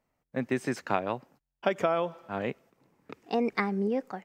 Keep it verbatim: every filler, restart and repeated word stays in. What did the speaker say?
And this is Kyle. Hi, Kyle. Hi. And I'm Yuko.